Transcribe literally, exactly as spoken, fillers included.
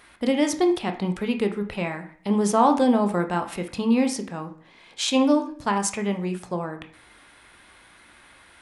but it has been kept in pretty good repair and was all done over about fifteen years ago, shingled, plastered, and refloored.